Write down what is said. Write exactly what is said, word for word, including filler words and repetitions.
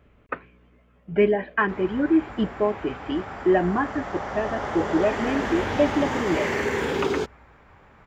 De las anteriores hipótesis, la más aceptada popularmente es la primera.